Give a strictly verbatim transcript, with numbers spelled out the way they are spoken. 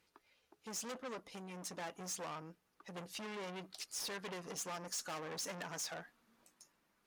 His liberal opinions about Islam have infuriated conservative Islamic scholars and Azhar.